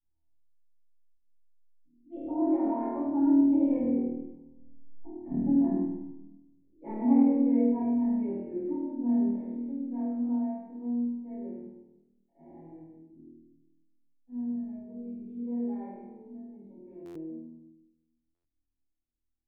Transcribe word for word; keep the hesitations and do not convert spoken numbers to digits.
Bir hoca var. O sana bir şeyler yani herkes böyle kendi kendine yapıyor. Çok güzelmiş. Açıkçası ben bunu araştırmak isterim. Ee, hı hı, bu bilgiyi de verdiğin için de teşekkür ederim.